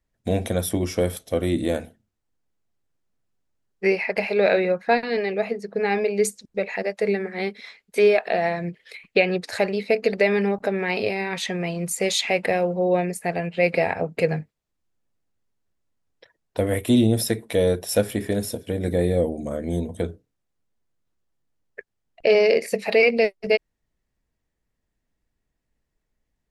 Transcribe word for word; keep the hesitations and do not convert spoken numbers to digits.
ممكن اسوق شوية في الطريق يعني. دي حاجة حلوة قوي، وفعلا ان الواحد يكون عامل ليست بالحاجات اللي معاه دي. آم، يعني بتخليه فاكر دايما هو كان معاه ايه عشان ما ينساش حاجة وهو مثلا راجع او كده. طب احكي لي نفسك آه، تسافري فين السفرية اللي جاية ومع مين وكده؟ آه، السفرية اللي